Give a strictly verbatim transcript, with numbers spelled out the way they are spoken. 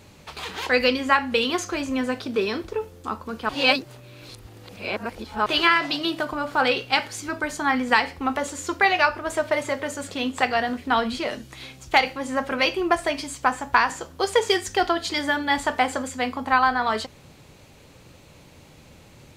organizar bem as coisinhas aqui dentro. Ó como que ela... E aí? Tem a abinha, então, como eu falei, é possível personalizar e fica uma peça super legal pra você oferecer para seus clientes agora no final de ano. Espero que vocês aproveitem bastante esse passo a passo. Os tecidos que eu tô utilizando nessa peça você vai encontrar lá na loja